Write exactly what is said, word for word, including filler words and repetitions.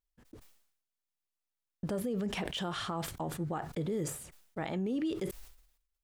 doesn't even capture half of what it is, right? And maybe it's